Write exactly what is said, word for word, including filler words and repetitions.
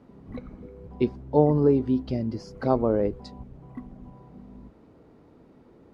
If only we can discover it.